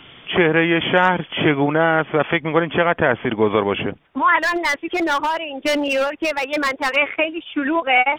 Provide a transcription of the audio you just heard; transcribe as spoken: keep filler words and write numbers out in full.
چهره شهر چگونه است و فکر می‌کنین چقدر تاثیرگذار باشه؟ ما الان نزدیک ناهار اینجا نیویورک و یه منطقه خیلی شلوغه